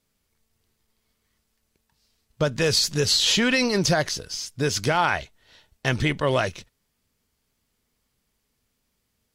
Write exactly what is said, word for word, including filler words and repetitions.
But this this shooting in Texas, this guy, and people are like,